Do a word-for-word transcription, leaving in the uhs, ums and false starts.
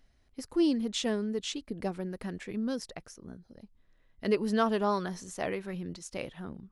His queen had shown that she could govern the country most excellently, and it was not at all necessary for him to stay at home.